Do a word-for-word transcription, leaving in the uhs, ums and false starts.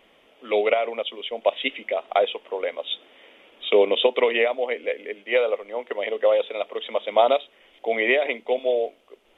lograr una solución pacífica a esos problemas. So, nosotros llegamos el, el, el día de la reunión, que imagino que vaya a ser en las próximas semanas, con ideas en cómo